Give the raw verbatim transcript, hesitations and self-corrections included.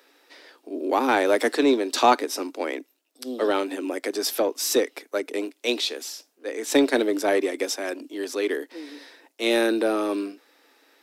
why? Like, I couldn't even talk at some point mm. around him. Like, I just felt sick, like an anxious. The same kind of anxiety I guess I had years later. Mm. And um,